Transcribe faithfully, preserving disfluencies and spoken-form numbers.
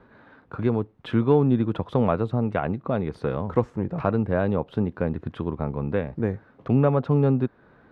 그게 뭐 즐거운 일이고 적성 맞아서 한 게 아닐 거 아니겠어요. 그렇습니다. 다른 대안이 없으니까 이제 그쪽으로 간 건데 네. 동남아 청년들